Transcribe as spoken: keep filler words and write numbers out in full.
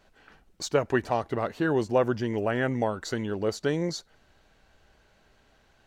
step we talked about here was leveraging landmarks in your listings.